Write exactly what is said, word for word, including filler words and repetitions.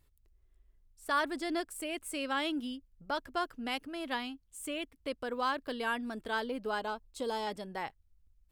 सार्वजनक सेह्‌त सेवाएं गी बक्ख बक्ख मैह्‌कमें राहें सेह्‌त ते परोआर कल्याण मंत्रालय द्वारा चलाया जंदा ऐ।